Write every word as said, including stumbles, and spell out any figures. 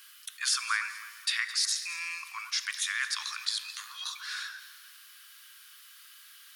ist in meinen Texten und speziell jetzt auch in diesem Buch